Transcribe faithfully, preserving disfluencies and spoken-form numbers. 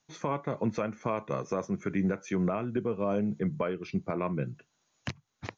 Mein Großvater und sein Vater saßen für die Nationalliberalen im bayerischen Parlament.